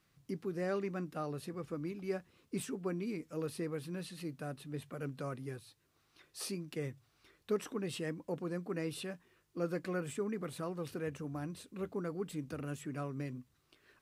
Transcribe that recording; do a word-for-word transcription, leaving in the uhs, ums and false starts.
i poder alimentar la seva família i subvenir a les seves necessitats més peremptòries. Cinquè, tots coneixem o podem conèixer la Declaració Universal dels Drets Humans reconeguts internacionalment.